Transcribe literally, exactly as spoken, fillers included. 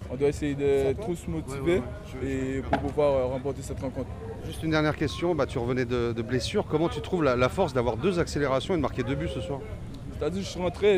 On doit essayer de tous se motiver ouais, ouais, ouais. et pour pouvoir remporter cette rencontre. Juste une dernière question, bah, tu revenais de, de blessure. Comment tu trouves la, la force d'avoir deux accélérations et de marquer deux buts ce soir? C'est-à-dire que je suis rentré,